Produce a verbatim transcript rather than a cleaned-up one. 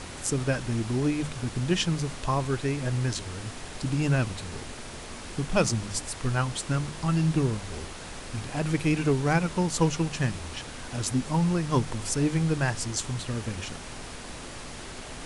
so that they believed the conditions of poverty and misery to be inevitable. The pessimists pronounced them unendurable and advocated a radical social change as the only hope of saving the masses from starvation.